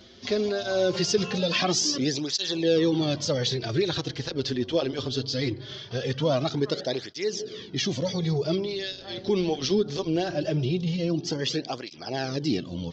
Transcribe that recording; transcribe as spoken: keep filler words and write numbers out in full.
كان في سلك الحرس يلزم يسجل يوم تسعة وعشرين افريل خاطر كي ثبت في الاطوار مئة وخمسة وتسعين اطوار رقم بطاقه تعريف الجيز يشوف روحه اللي هو امني يكون موجود ضمن الامنيين اللي هي يوم تسعة وعشرين افريل. معناها عاديه الامور.